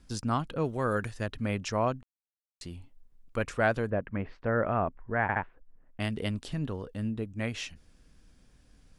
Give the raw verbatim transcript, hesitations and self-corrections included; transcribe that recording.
is not a word that may draw jealousy, but rather that may stir up wrath and enkindle indignation.